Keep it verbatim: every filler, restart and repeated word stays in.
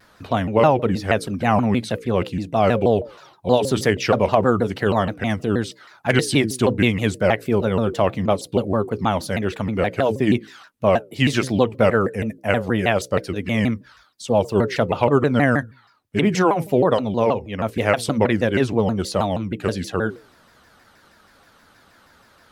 playing well, but he's had some down weeks. I feel like he's viable. I'll also say Chuba Hubbard of the Carolina Panthers. I just see it still being his backfield. I know they're talking about split work with Miles Sanders coming back healthy, but he's just looked better in every aspect of the game. So I'll throw Chuba Hubbard in there. Maybe Jerome Ford on the low, you know, if you have somebody that is willing to sell him because he's hurt.